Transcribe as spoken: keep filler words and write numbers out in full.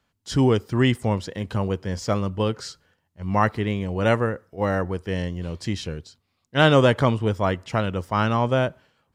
two or three forms of income within selling books and marketing and whatever, or within, you know, t-shirts. And I know that comes with like trying to define all that,